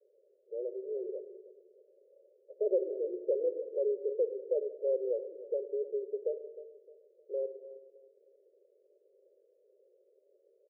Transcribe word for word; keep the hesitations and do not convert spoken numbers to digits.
valami óra. A szakadékon Isten megismerése segít felismerni az Isten történeteket, mert